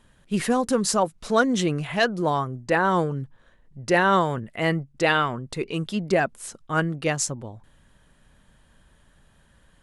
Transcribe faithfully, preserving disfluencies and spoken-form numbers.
He felt himself plunging headlong down, down, and down to inky depths unguessable.